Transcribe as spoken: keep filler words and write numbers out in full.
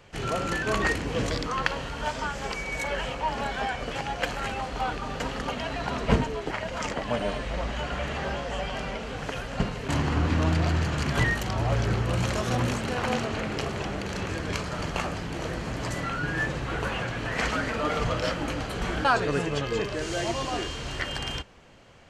Abi.